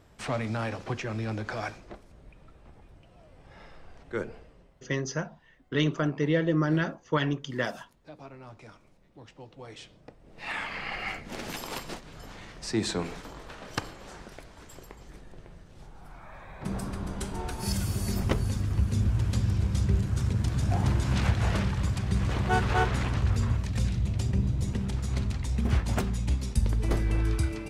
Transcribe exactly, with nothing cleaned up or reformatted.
Friday night, I'll put you on the undercard. Good. Defensa, la infantería alemana fue aniquilada. Tap out a knockout. Works both ways. See you soon.